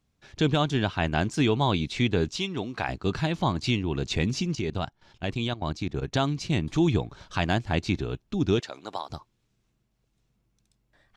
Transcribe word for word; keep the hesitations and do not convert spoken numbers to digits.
这标志着海南自由贸易区的金融改革开放进入了全新阶段。来听央广记者张倩、朱勇、海南台记者杜德成的报道。